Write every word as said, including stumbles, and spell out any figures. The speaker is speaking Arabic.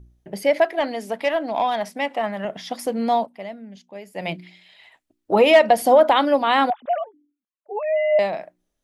بس هي فاكرة من الذاكرة إنه آه أنا سمعت عن الر الشخص ده إنه كلام مش كويس زمان، وهي بس هو تعامله معاها محترم و